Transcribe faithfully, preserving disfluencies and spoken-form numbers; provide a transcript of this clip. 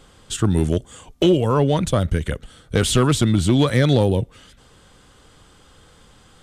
removal or a one-time pickup. They have service in Missoula and Lolo.